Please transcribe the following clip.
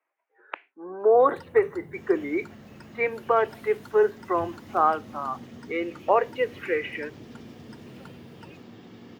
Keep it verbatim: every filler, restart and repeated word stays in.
More specifically, timbre differs from salsa in orchestration.